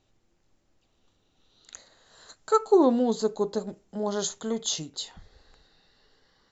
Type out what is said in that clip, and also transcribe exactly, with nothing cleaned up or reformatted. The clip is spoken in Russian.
какую музыку ты можешь включить